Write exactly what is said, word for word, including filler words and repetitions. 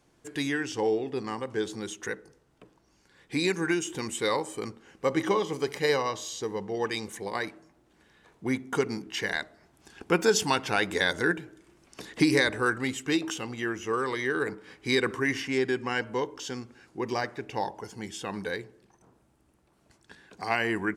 fifty years old and on a business trip. He introduced himself, and but because of the chaos of a boarding flight, we couldn't chat. But this much I gathered. He had heard me speak some years earlier, and he had appreciated my books and would like to talk with me someday. I